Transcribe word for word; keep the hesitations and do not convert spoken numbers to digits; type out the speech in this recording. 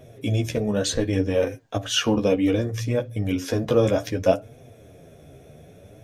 inician una serie de absurda violencia en el centro de la ciudad.